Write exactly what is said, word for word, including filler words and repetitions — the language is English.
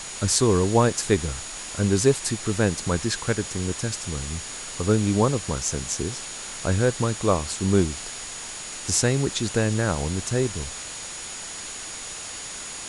I saw a white figure, and as if to prevent my discrediting the testimony of only one of my senses, I heard my glass removed, the same which is there now on the table.